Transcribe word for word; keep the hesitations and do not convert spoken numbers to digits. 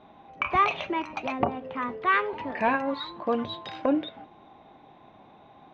Das schmeckt ja lecker, danke. Chaos, Kunst und